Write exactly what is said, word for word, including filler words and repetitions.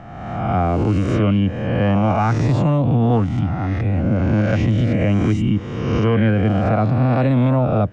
posizioni Novax sono molti anche in questi giorni, non sarà nemmeno la